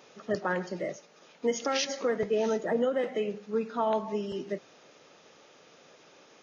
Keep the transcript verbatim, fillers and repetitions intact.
clip onto this. And as far as for the damage, I know that they recalled the, the